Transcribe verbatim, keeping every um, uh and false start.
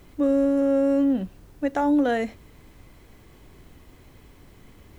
มึงไม่ต้องเลย